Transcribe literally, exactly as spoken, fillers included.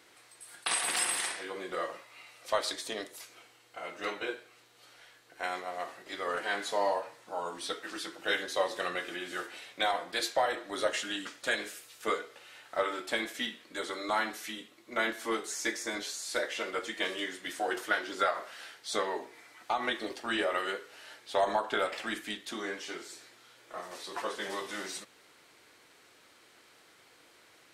You'll need a five sixteenths uh, drill bit, and uh, either a hand saw or a reciprocating saw is going to make it easier. Now, this pipe was actually ten foot. Out of the ten feet, there's a nine feet, nine foot, six inch section that you can use before it flanges out. So I'm making three out of it. So I marked it at three feet two inches. Uh, so the first thing we'll do is